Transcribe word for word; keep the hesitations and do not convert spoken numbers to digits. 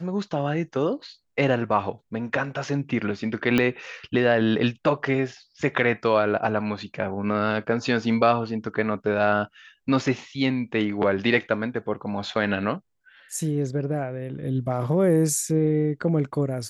me gustaba de todos era el bajo. Me encanta sentirlo. Siento que le, le da el, el toque secreto a la, a la música. Una canción sin bajo siento que no te da, no se siente igual directamente por cómo suena, ¿no? Sí, es verdad, el, el bajo es eh, como el corazón